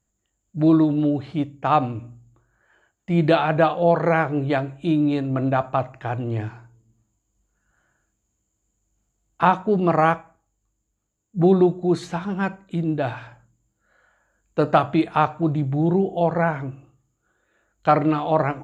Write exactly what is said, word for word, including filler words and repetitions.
bulumu hitam, tidak ada orang yang ingin mendapatkannya. Aku merak, buluku sangat indah, tetapi aku diburu orang, karena orang